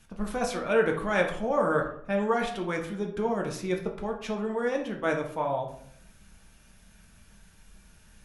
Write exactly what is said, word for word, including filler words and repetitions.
The professor uttered a cry of horror and rushed away through the door to see if the poor children were injured by the fall.